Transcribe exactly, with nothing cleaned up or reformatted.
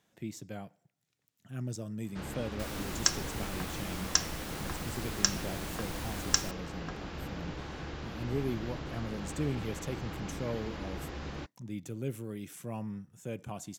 piece about Amazon moving further up the logistics value chain, specifically in regard to third-party sellers on the platform. And really what Amazon's doing here is taking control of the delivery from third parties